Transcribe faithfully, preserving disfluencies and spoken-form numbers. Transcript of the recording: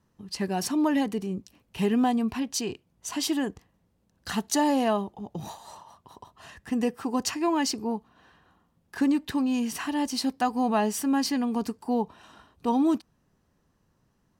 제가 선물해드린 게르마늄 팔찌 사실은 가짜예요. 근데 그거 착용하시고 근육통이 사라지셨다고 말씀하시는 거 듣고 너무